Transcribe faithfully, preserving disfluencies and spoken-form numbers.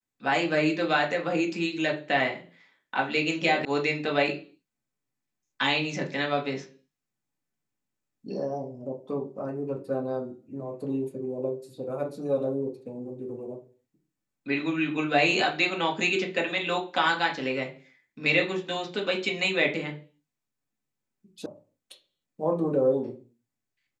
भाई वही तो बात है, वही ठीक लगता है। अब लेकिन क्या, वो दिन तो भाई आ ही नहीं सकते ना वापस। यार अब तो आगे लगता है ना, नौकरी फिर ये अलग चीज है, हर चीज अलग ही होती है मुझे तो बोला। बिल्कुल बिल्कुल भाई, अब देखो नौकरी के चक्कर में लोग कहाँ कहाँ चले गए। मेरे कुछ दोस्त तो भाई चेन्नई बैठे हैं। अच्छा, बहुत दूर है भाई।